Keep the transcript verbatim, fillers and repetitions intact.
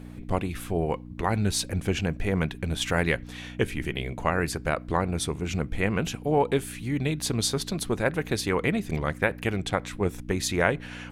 body for blindness and vision impairment in Australia. If you've any inquiries about blindness or vision impairment, or if you need some assistance with advocacy or anything like that, get in touch with B C A.